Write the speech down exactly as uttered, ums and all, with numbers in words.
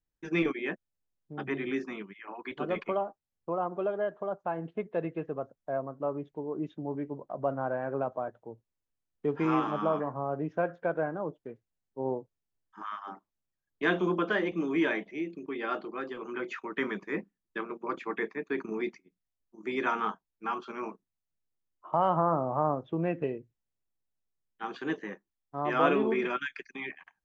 नहीं हुई है, हम्म अभी हम्म। रिलीज नहीं हुई है, होगी तो मतलब थोड़ा, देखेंगे। थोड़ा हमको लग रहा है थोड़ा साइंटिफिक तरीके से बता, मतलब इसको, इस मूवी को बना रहे हैं अगला पार्ट को, क्योंकि मतलब हाँ हाँ रिसर्च कर रहे हैं ना उस पे तो। हाँ हाँ। यार तुमको पता है एक मूवी आई थी, तुमको याद होगा जब हम लोग छोटे में थे, जब हम लोग बहुत छोटे थे तो एक मूवी थी, वीराना। नाम सुने हो? हाँ हाँ हाँ सुने थे। नाम सुने थे? हाँ यार वो बॉलीवुड। वीराना कितनी